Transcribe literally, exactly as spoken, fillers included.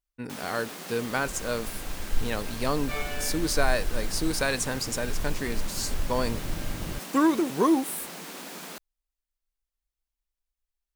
Our the amounts of you know young suicide like suicide attempts inside this country is just going through the roof.